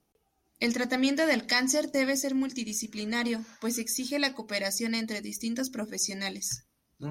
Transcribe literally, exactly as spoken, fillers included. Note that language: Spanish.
El tratamiento del cáncer debe ser multidisciplinario, pues exige la cooperación entre distintos profesionales.